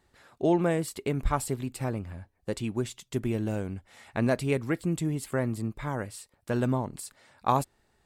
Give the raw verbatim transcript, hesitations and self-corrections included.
almost impassively telling her that he wished to be alone, and that he had written to his friends in Paris, the Lamonts, asked